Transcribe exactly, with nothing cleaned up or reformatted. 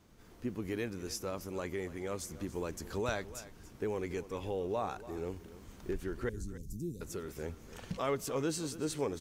People get into this stuff, and like anything else that people like to collect, they want to get the whole lot, you know? If you're crazy enough to do that sort of thing. I would say, oh, this is, this one is